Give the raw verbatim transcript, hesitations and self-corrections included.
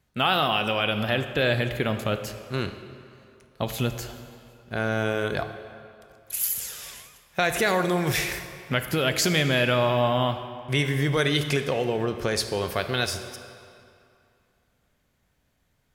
Nei, nei, nei, det var en helt, helt kurant fight. Mm. Absolutt. Uh, ja. Jeg vet ikke, har du noe... Det er ikke, det er ikke så mye mer å... Vi, vi, vi bare gikk litt all over the place på den fighten, men jeg synes...